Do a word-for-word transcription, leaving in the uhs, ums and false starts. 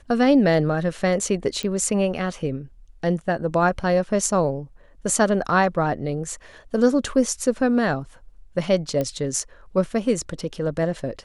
A vain man might have fancied that she was singing at him, and that the byplay of her soul, the sudden eye-brightenings, the little twists of her mouth, the head gestures, were for his particular benefit.